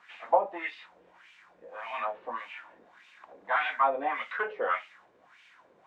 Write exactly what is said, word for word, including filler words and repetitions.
I bought these uh, from a guy by the name of Kutcher.